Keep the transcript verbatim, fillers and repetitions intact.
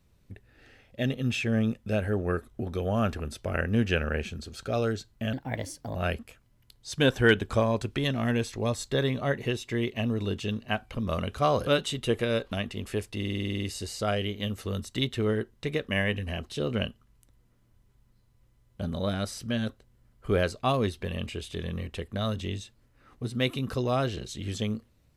and ensuring that her work will go on to inspire new generations of scholars and artists alike. Smith heard the call to be an artist while studying art history and religion at Pomona College, but she took a nineteen fifty society-influenced detour to get married and have children. Nonetheless, Smith, who has always been interested in new technologies, was making collages using